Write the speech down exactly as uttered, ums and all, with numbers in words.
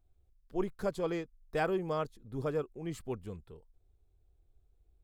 পরীক্ষা চলে তেরোই মার্চ, দুহাজার উনিশ পর্যন্ত